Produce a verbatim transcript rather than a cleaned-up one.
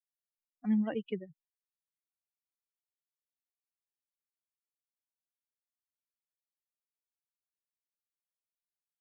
أنا من رأيي كده.